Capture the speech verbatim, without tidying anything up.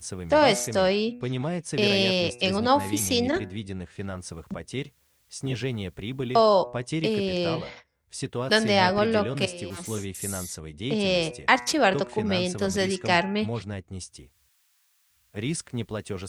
То estoy eh, en una oficina o eh, donde hago lo que es eh, archivar documentos, dedicarme.